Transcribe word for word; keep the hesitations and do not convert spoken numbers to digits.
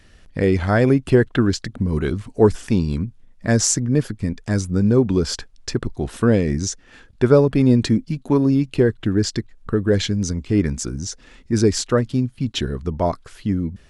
a highly characteristic motive or theme, as significant as the noblest typical phrase, developing into equally characteristic progressions and cadences, is a striking feature of the Bach fugue.